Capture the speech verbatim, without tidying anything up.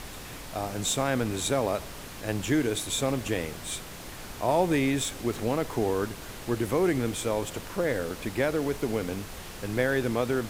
uh, and Simon the Zealot, and Judas the son of James. All these, with one accord, were devoting themselves to prayer together with the women, and Mary the mother of